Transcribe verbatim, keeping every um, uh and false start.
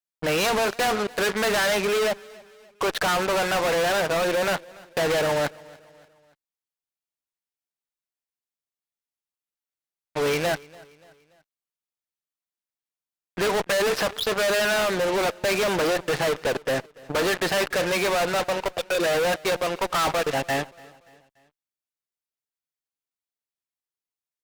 नहीं है बस क्या ट्रिप में जाने के लिए कुछ काम तो करना पड़ेगा ना, समझ रहे ना क्या कह रहा हूँ मैं? वही ना, देखो पहले सबसे पहले ना मेरे को लगता है कि हम बजट डिसाइड करते हैं। बजट डिसाइड करने के बाद ना अपन को पता लगेगा कि अपन को कहाँ पर जाना है।